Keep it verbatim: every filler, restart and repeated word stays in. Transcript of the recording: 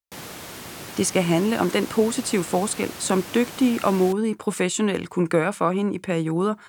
Det skal handle om den positive forskel, som dygtige og modige professionelle kunne gøre for hende i perioder,